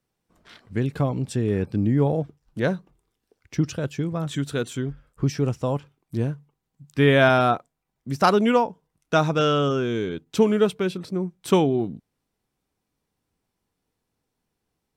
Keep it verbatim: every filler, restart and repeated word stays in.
Velkommen til det nye år. Ja. tyve treogtyve, var tyve treogtyve. Who should have thought? Ja. Det er... Vi startede nytår. Der har været øh, to nytårsspecials nu. To...